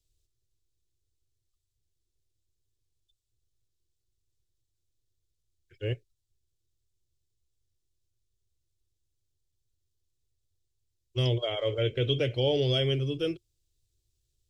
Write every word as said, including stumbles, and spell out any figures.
Sí. No, claro, que, que tú te cómodo, ahí mientras tú te...